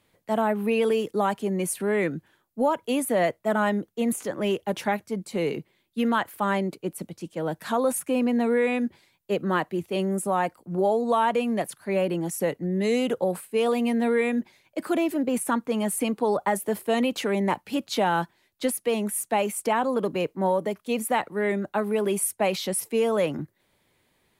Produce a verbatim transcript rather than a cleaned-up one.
that I really like in this room? What is it that I'm instantly attracted to? You might find it's a particular colour scheme in the room. It might be things like wall lighting that's creating a certain mood or feeling in the room. It could even be something as simple as the furniture in that picture just being spaced out a little bit more that gives that room a really spacious feeling.